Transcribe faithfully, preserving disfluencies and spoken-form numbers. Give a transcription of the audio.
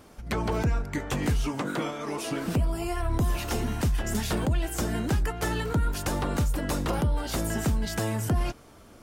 Говорят, какие же вы хорошие. Белые ромашки с нашей улицы накатали нам, что у нас с тобой получится. Солнечные зайки.